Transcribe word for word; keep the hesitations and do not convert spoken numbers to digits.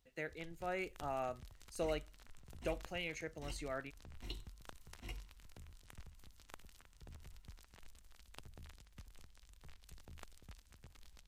their invite. Um, so like, don't plan your trip unless you already.